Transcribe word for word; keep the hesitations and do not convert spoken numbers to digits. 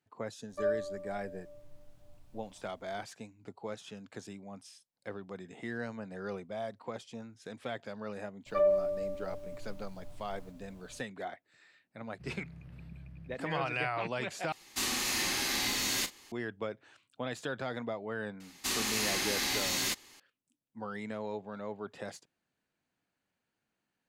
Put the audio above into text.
questions. There is the guy that won't stop asking the question because he wants everybody to hear him, and they're really bad questions. In fact, I'm really having trouble not name dropping because I've done like five in Denver, same guy. And I'm like, dude, that come on now, like stop. Weird, but when I start talking about wearing, for me, I guess, uh, merino over and over, test